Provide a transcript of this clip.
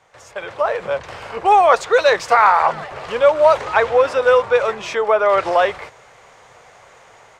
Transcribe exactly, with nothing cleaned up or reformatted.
Instead of playing there. Oh, Skrillex time! You know what? I was a little bit unsure whether I would like